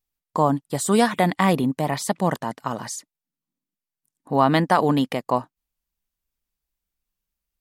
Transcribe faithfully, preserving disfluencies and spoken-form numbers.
nukkumaan ja sujahdan äidin perässä portaat alas. Huomenta, unikeko.